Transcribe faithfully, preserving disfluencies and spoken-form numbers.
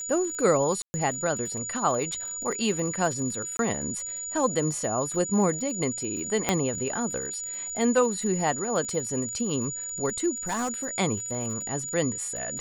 Those girls who had brothers in college, or even cousins or friends, held themselves with more dignity than any of the others, and those who had relatives in the team were too proud for anything, as Brenda said.